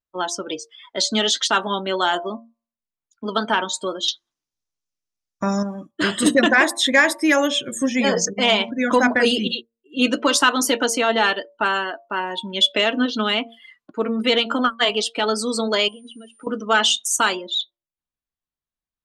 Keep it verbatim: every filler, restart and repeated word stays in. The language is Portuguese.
falar sobre isso. As senhoras que estavam ao meu lado levantaram-se todas. Ah, e tu sentaste, chegaste e elas fugiam. É, não como, estar e, e depois estavam sempre assim a olhar para, para as minhas pernas, não é? Por me verem com leggings, porque elas usam leggings, mas por debaixo de saias.